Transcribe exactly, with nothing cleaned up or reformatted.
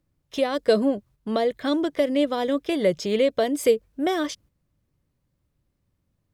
क्या कहूँ, मलखम्ब करने वालों के लचीलेपन से मैं आश्चर्यचकित रह गया।